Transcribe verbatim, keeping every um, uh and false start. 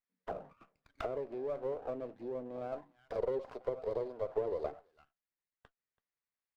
Are gehiago honek dionean aurrezketak eragindakoa dela.